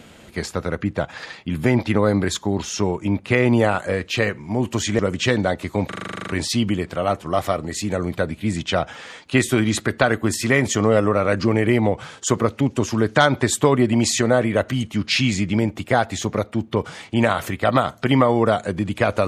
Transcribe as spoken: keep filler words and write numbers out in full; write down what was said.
che è stata rapita il venti novembre scorso in Kenya. Eh, c'è molto silenzio sulla vicenda, anche comprensibile. Tra l'altro la Farnesina, l'unità di crisi, ci ha chiesto di rispettare quel silenzio. Noi allora ragioneremo soprattutto sulle tante storie di missionari rapiti, uccisi, dimenticati, soprattutto in Africa, ma prima ora è dedicata al